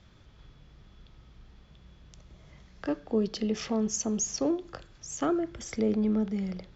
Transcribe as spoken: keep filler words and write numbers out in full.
какой телефон samsung самой последней модели